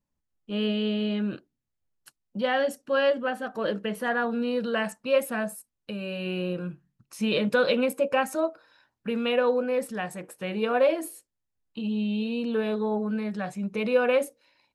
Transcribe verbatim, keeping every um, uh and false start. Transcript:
Em, ya después vas a co- empezar a unir las piezas. Em, sí, ento- en este caso, primero unes las exteriores y luego unes las interiores.